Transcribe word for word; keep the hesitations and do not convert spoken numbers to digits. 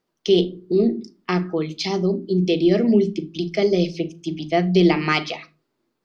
que un acolchado interior multiplica la efectividad de la malla.